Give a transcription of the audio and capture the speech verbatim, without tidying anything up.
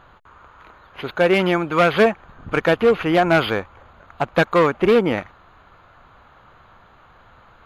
С ускорением два же прокатился я на же. От такого трения